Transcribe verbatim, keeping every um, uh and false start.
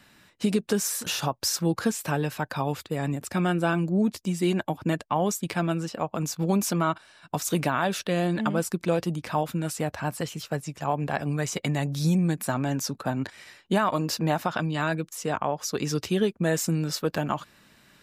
Hier gibt es Shops, wo Kristalle verkauft werden. Jetzt kann man sagen, gut, die sehen auch nett aus, die kann man sich auch ins Wohnzimmer aufs Regal stellen. Mhm. Aber es gibt Leute, die kaufen das ja tatsächlich, weil sie glauben, da irgendwelche Energien mit sammeln zu können. Ja, und mehrfach im Jahr gibt's ja auch so Esoterikmessen. Das wird dann auch